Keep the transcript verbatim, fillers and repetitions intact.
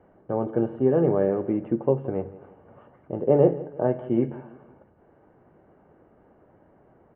No one's going to see it anyway. It'll be too close to me. And in it, I keep